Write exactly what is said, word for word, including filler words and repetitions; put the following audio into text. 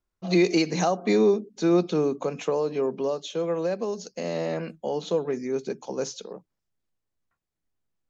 Do you- It help you to to control your blood sugar levels and also reduce the cholesterol.